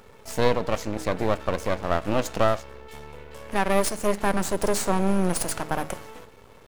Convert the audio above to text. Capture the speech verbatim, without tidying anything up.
hacer otras iniciativas parecidas a las nuestras. Las redes sociales para nosotros son nuestro escaparate.